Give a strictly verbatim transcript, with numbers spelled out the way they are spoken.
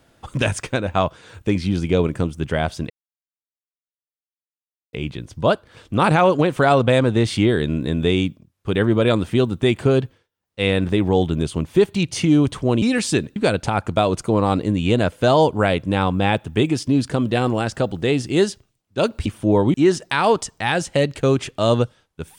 That's kind of how things usually go when it comes to the drafts and agents. But not how it went for Alabama this year, and, and they put everybody on the field that they could, and they rolled in this one. fifty-two twenty. Peterson, you've got to talk about what's going on in the N F L right now, Matt. The biggest news coming down the last couple of days is Doug P four is out as head coach of the